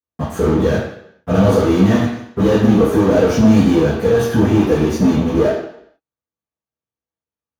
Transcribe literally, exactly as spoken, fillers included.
felügyelet, hanem az a lényeg, hogy eddig a főváros négy éven keresztül hét egész négy milliárd